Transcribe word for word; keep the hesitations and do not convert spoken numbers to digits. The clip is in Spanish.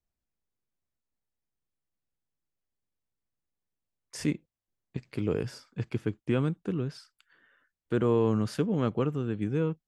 Sí, es que lo es, es que efectivamente lo es. Pero no sé, pues me acuerdo de videos.